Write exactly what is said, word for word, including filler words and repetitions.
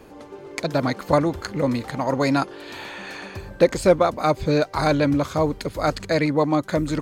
ቀዳማይ ክፋሉ ሎሚ ከነቕርቦ ኢና ደቂ ሰብ ኣብ ዓለም ለኻው ጥፍኣት ቀሪቦም ከም